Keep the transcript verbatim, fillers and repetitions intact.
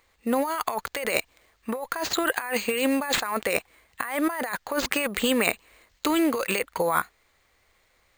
ᱱᱚᱣᱟ ᱚᱠᱛᱮ ᱨᱮ ᱵᱚᱠᱟᱥᱩᱨ ᱟᱨ ᱦᱤᱲᱤᱢᱵᱟ ᱥᱟᱶᱛᱮ ᱟᱭᱢᱟ ᱨᱟᱠᱷᱚᱥ ᱜᱮ ᱵᱷᱤᱢ ᱮ ᱛᱩᱧ ᱜᱚᱡ ᱞᱮᱫ ᱠᱚᱣᱟ ᱾